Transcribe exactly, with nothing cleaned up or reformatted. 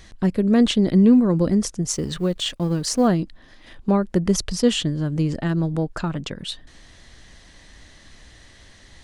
I could mention innumerable instances which, although slight, mark the dispositions of these admirable cottagers.